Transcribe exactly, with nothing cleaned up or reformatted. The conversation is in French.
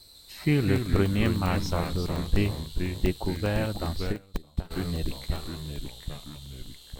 furent le premier Mazazorubé découvert dans cet État américain.